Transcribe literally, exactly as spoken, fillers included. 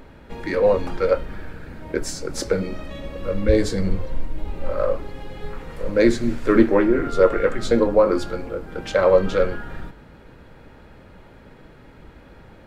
feel, and uh, it's it's been amazing, uh, amazing thirty-four years. Every every single one has been a, a challenge, and